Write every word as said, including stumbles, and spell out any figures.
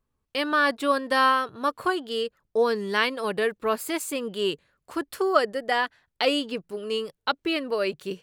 ꯑꯦꯃꯖꯣꯟꯗ ꯃꯈꯣꯏꯒꯤ online order ꯄ꯭ꯔꯣꯁꯦꯁꯤꯡꯒꯤ ꯈꯨꯊꯨ ꯑꯗꯨꯗ ꯑꯩꯒꯤ ꯄꯨꯛꯅꯤꯡ ꯑꯄꯦꯟꯕ ꯑꯣꯏꯈꯤ꯫